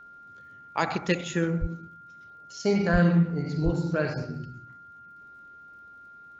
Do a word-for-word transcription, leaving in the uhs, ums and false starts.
Architecture, at the same time, it's most present.